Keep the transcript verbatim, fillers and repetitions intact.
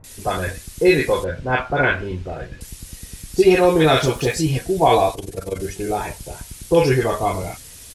Tanen, eritoten näppärän hintainen. Siihen ominaisuuksia, siihen kuvalaatuun, mitä toi pystyy lähettämään. Tosi hyvä kamera.